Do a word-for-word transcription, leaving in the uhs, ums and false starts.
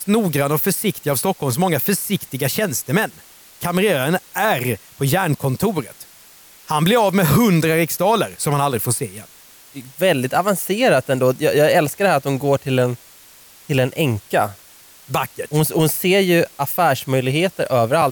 noggrann och försiktig av Stockholms många försiktiga tjänstemän. Kamreraren är på järnkontoret. Han blir av med hundra riksdaler som han aldrig får se igen. Det är väldigt avancerat ändå. Jag, jag älskar det här att de går till en, till en änka. Vackert. Hon, hon ser ju affärsmöjligheter överallt.